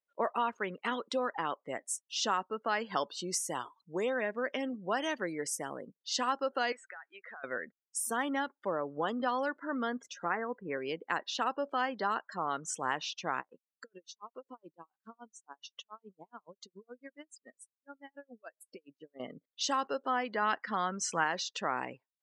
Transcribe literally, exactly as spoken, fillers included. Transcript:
or offering outdoor outfits, Shopify helps you sell. Wherever and whatever you're selling, Shopify's got you covered. Sign up for a one dollar per month trial period at shopify.com slash try. Go to shopify.com slash try now to grow your business, no matter what stage you're in. Shopify.com slash try.